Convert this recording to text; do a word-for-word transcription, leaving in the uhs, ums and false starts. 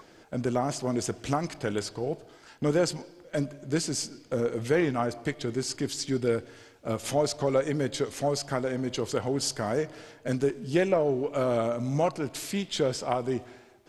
And the last one is a Planck telescope. Now there's, and this is a very nice picture. This gives you the uh, false color image, false color image of the whole sky. And the yellow uh, mottled features are the